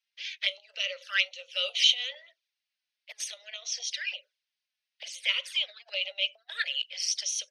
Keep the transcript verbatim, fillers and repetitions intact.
And you better find devotion in someone else's dream. Because that's the only way to make money, is to support